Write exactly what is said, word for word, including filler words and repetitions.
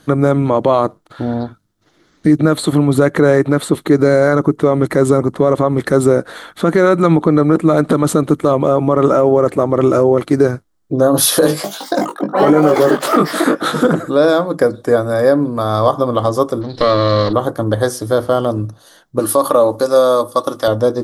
كنا بنعمل مع بعض، مم. يتنافسوا في المذاكرة، يتنافسوا في كده، أنا كنت بعمل كذا، أنا كنت بعرف أعمل كذا. فاكر يا واد لما كنا بنطلع، أنت مثلا تطلع مرة الأول، أطلع مرة الأول كده. لا مش فاكر. ولا أنا برضه. لا يا عم، كانت يعني أيام واحدة من اللحظات اللي أنت الواحد كان بيحس فيها فعلا بالفخر أو كده، فترة إعدادي